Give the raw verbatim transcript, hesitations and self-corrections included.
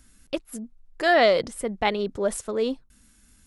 "It's good," said Benny blissfully.